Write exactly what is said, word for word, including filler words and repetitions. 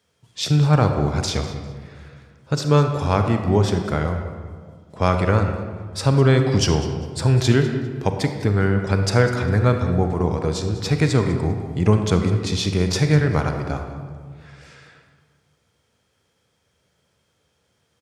신화라고 하지요. 하지만 과학이 무엇일까요? 과학이란 사물의 구조, 성질, 법칙 등을 관찰 가능한 방법으로 얻어진 체계적이고 이론적인 지식의 체계를 말합니다.